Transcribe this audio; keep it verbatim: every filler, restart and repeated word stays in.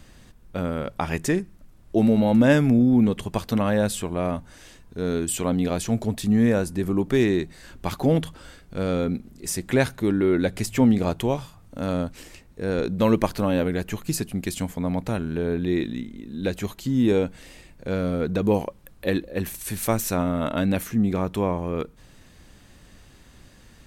euh, arrêté, au moment même où notre partenariat sur la, euh, sur la migration continuait à se développer. Et, par contre, euh, c'est clair que le, la question migratoire, euh, euh, dans le partenariat avec la Turquie, c'est une question fondamentale. Les, les, la Turquie, euh, euh, d'abord, elle, elle fait face à un, à un afflux migratoire euh,